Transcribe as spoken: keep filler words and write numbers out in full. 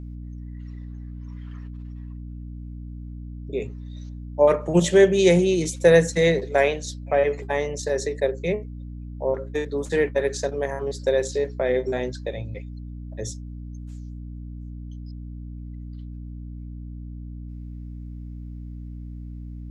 ये और पूंछ में भी यही इस तरह से लाइंस, फाइव लाइंस ऐसे करके, और फिर दूसरे डायरेक्शन में हम इस तरह से फाइव लाइंस करेंगे ऐसे।